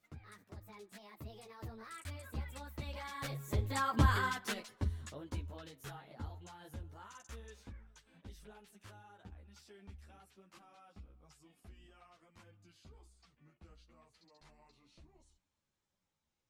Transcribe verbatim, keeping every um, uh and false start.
acht Prozent T H C genauso Markus, jetzt wo's legal ist, sind wir auch mal artig und die Polizei auch mal sympathisch. Ich pflanze gerade eine schöne Grasplantage. Nach so vielen Jahren endlich Schluss mit der Staatsblamage. Schluss.